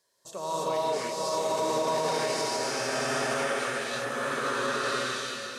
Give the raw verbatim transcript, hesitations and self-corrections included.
Always.